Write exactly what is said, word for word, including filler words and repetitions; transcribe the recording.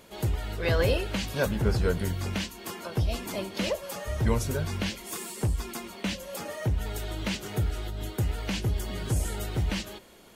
Really? Yeah, because you're beautiful. Okay, thank you. You want to see that?